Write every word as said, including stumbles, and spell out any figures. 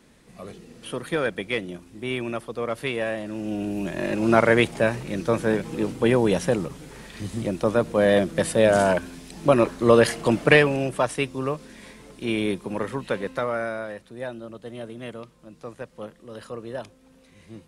A ver. Surgió de pequeño. Vi una fotografía en, un, en una revista y entonces digo, pues yo voy a hacerlo. Uh-huh. Y entonces pues empecé a... Bueno, lo dejé, compré un fascículo y como resulta que estaba estudiando, no tenía dinero, entonces pues lo dejé olvidado. Uh-huh.